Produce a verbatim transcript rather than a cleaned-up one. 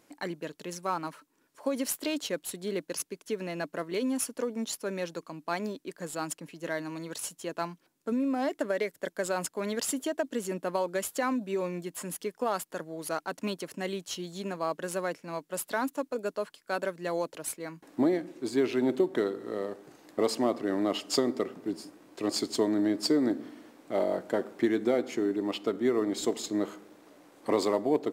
Альберт Резванов. В ходе встречи обсудили перспективные направления сотрудничества между компанией и Казанским федеральным университетом. Помимо этого, ректор Казанского университета презентовал гостям биомедицинский кластер вуза, отметив наличие единого образовательного пространства подготовки кадров для отрасли. Мы здесь же не только рассматриваем наш центр трансляционной медицины как передачу или масштабирование собственных разработок,